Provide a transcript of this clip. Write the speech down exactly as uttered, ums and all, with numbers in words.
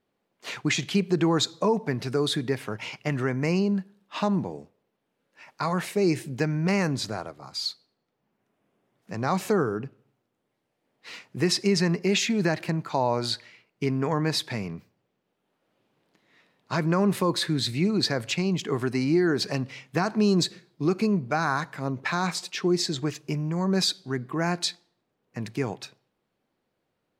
We should keep the doors open to those who differ and remain humble. Our faith demands that of us. And now third, this is an issue that can cause enormous pain. I've known folks whose views have changed over the years, and that means looking back on past choices with enormous regret and guilt.